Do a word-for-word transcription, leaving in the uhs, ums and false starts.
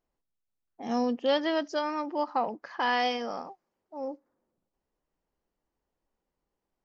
哎呀，我觉得这个真的不好开了。嗯，